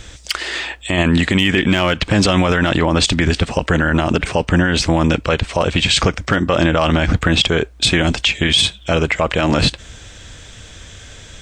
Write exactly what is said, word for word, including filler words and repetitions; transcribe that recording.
And you can either, now it depends on whether or not you want this to be the default printer or not. The default printer is the one that by default, if you just click the print button, it automatically prints to it, so you don't have to choose out of the drop-down list.